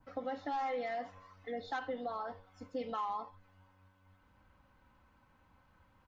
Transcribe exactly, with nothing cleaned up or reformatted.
commercial areas and a shopping mall, City Mall.